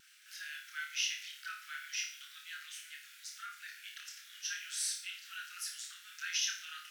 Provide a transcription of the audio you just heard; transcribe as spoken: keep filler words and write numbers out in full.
Pojawi się winda, pojawią się udogodnienia dla osób niepełnosprawnych i to w połączeniu z piękną relacją z nowym wejściem do ratunkowego.